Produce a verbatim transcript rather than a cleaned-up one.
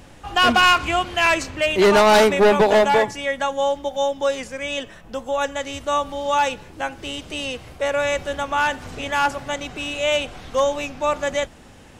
Na-vacuum, nice play naman kami from the Darkseer. The wombo combo is real. Duguan na dito ang buhay ng T T. Pero ito naman, pinasok na ni P A. Going for the death.